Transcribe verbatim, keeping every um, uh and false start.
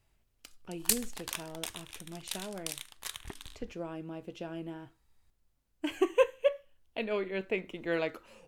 I used a towel after my shower to dry my vagina. I know you're thinking, you're like,